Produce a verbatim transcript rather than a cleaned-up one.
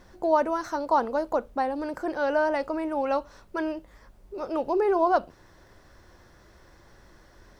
กลัวด้วยครั้งก่อนก็กดไปแล้วมันขึ้นเออร์เลอร์อะไรก็ไม่รู้แล้วมันหนูก็ไม่รู้ว่าแบบ